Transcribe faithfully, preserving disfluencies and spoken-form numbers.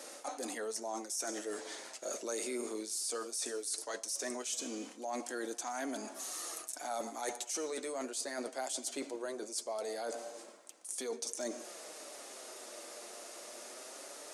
I've been here as long as Senator uh, Leahy, whose service here is quite distinguished in a long period of time, and um, I truly do understand the passions people bring to this body. I feel to think